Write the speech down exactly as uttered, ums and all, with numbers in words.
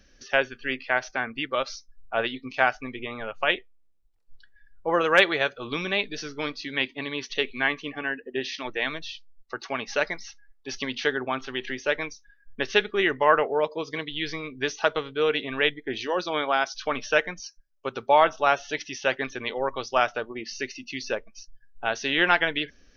This has the three cast on debuffs uh, that you can cast in the beginning of the fight. Over to the right we have Illuminate. This is going to make enemies take nineteen hundred additional damage for twenty seconds. This can be triggered once every three seconds. Now typically your Bard or Oracle is going to be using this type of ability in raid because yours only lasts twenty seconds, but the Bards last sixty seconds and the Oracles last, I believe, sixty-two seconds. Uh, so you're not going to be